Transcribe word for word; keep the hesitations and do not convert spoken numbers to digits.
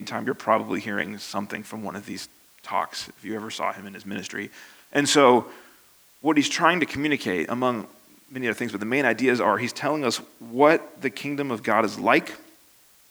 time, you're probably hearing something from one of these talks, if you ever saw him in his ministry. And so what he's trying to communicate, among many other things, but the main ideas are he's telling us what the kingdom of God is like,